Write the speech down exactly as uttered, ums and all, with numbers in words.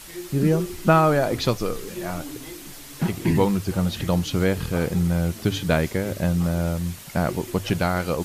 Julian? Nou ja, ik zat... Uh, ja, ik, ik woon natuurlijk aan de Schiedamse weg uh, in uh, Tussendijken. En uh, ja, wat je daar uh, ook